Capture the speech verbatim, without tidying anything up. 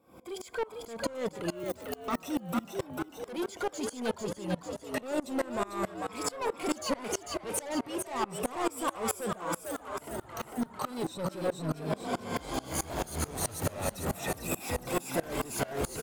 Tričko, tričko, to je tričko. Aký tričko, či si nekúpim? Nič, mama. Prečo mám kričať? Veď sa len pýtam, staraj sa o seba. Konečne ti rozumiem. Skús sa starať o všetkých, všetkých, starajte sa o seba.